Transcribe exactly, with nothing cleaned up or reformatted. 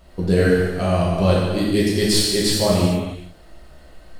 there. Uh, but it, it, it's it's funny.